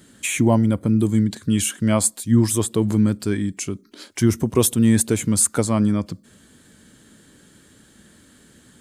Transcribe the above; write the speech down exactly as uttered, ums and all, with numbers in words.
siłami napędowymi tych mniejszych miast już został wymyty i czy, czy już po prostu nie jesteśmy skazani na te